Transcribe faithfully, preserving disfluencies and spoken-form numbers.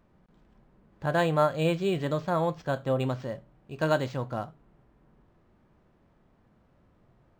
ただいま エージーゼロさん を使っております。いかがでしょうか。